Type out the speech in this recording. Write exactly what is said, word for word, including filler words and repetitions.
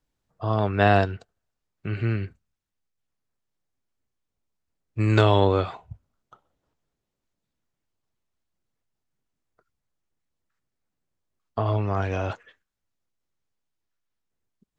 Oh man. Hmm. No. Oh my God.